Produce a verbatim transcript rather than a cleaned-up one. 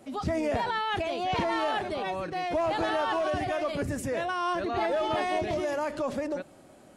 Quem é? Pela ordem. Quem é? Pela ordem. Qual vereador é ligado ao P C C? Pela ordem. Eu não vou tolerar que ofendam